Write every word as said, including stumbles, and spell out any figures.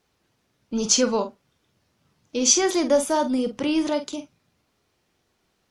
Ничего, исчезли досадные призраки.